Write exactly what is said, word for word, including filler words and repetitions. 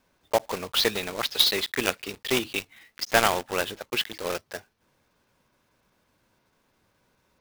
pakkunuks selline vastasseis küllaltki intriigi, siis tänavu pole seda kuskilt oodata.